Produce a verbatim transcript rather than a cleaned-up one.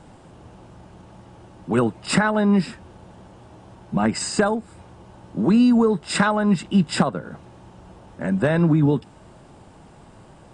will challenge myself. We will challenge each other. And then we will